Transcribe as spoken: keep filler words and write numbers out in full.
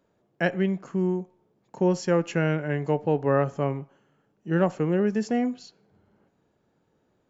Edwin Koo, Koh Seow Chuan, and Gopal Baratham. You are not familiar with these names?